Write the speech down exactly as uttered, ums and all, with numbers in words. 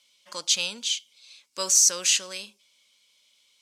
change, both socially